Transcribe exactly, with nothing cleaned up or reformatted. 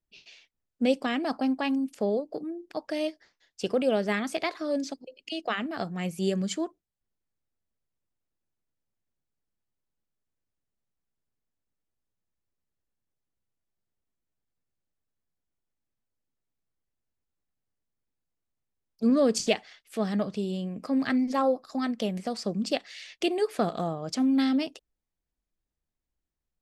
Mấy quán mà quanh quanh phố cũng ok, chỉ có điều là giá nó sẽ đắt hơn so với cái quán mà ở ngoài rìa một chút. Đúng rồi chị ạ, phở Hà Nội thì không ăn rau, không ăn kèm với rau sống chị ạ. Cái nước phở ở trong Nam ấy